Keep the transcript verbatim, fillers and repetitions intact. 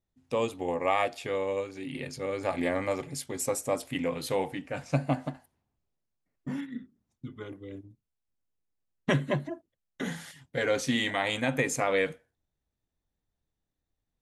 todos borrachos y eso salían unas respuestas todas filosóficas. Súper bueno. Pero sí, imagínate saber.